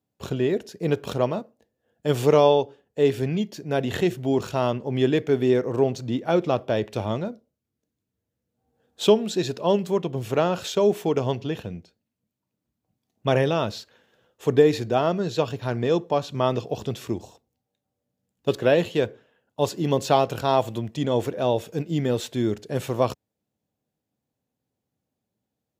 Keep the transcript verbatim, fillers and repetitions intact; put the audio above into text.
geleerd in het programma. En vooral even niet naar die gifboer gaan om je lippen weer rond die uitlaatpijp te hangen. Soms is het antwoord op een vraag zo voor de hand liggend. Maar helaas, voor deze dame zag ik haar mail pas maandagochtend vroeg. Dat krijg je als iemand zaterdagavond om tien over elf een e-mail stuurt en verwacht